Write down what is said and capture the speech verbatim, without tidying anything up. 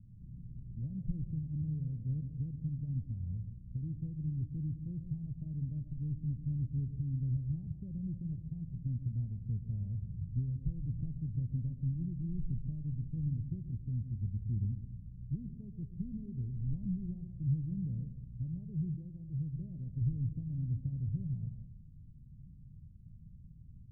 One person, a male, dead, dead from gunfire. Police opening the city's first homicide investigation of twenty fourteen. They have not said anything of consequence about it so far. We are told detectives are conducting interviews to try to determine the circumstances of the shooting. We spoke with two neighbors, one who watched from her window, another who dove under her bed after hearing someone on the side of her house.